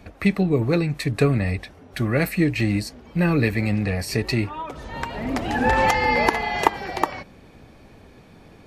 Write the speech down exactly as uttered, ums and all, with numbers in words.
people were willing to donate to refugees now living in their city.